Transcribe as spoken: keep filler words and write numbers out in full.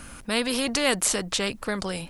"Maybe he did," said Jake grimly.